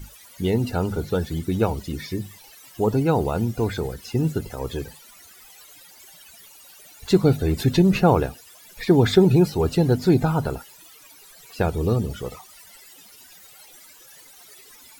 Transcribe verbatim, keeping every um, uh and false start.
勉强可算是一个药剂师，我的药丸都是我亲自调制的。这块翡翠真漂亮，是我生平所见的最大的了，夏杜勒诺说道。